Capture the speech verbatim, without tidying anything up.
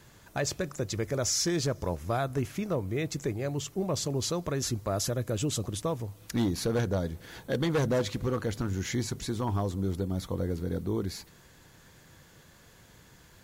A expectativa é que ela seja aprovada e finalmente tenhamos uma solução para esse impasse. Aracaju, São Cristóvão? Isso, é verdade. É bem verdade que por uma questão de justiça eu preciso honrar os meus demais colegas vereadores.